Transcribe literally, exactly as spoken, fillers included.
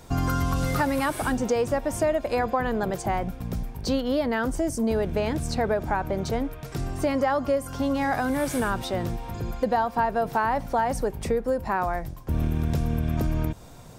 Coming up on today's episode of Airborne Unlimited, G E announces new advanced turboprop engine, Sandell gives King Air owners an option, the Bell five oh five flies with True Blue power.